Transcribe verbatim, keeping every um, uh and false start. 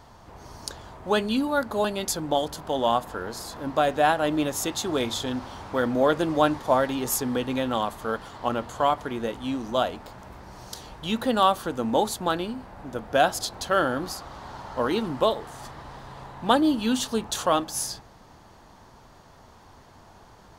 When you are going into multiple offers, and by that I mean a situation where more than one party is submitting an offer on a property that you like, you can offer the most money, the best terms, or even both. Money usually trumps